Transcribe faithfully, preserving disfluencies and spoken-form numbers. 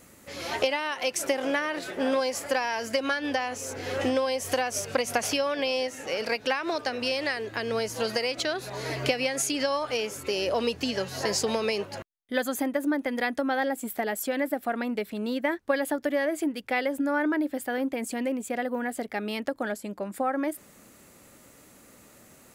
Era externar nuestras demandas, nuestras prestaciones, el reclamo también a, a nuestros derechos que habían sido este, omitidos en su momento. Los docentes mantendrán tomadas las instalaciones de forma indefinida, pues las autoridades sindicales no han manifestado intención de iniciar algún acercamiento con los inconformes.